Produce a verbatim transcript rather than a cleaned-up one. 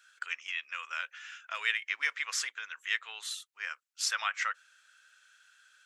And he didn't know that. Uh, we had we have people sleeping in their vehicles. We have semi truck